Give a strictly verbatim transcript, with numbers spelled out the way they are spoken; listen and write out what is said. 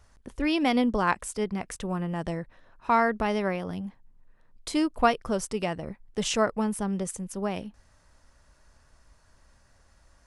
The three men in black stood next to one another, hard by the railing. Two quite close together, the short one some distance away.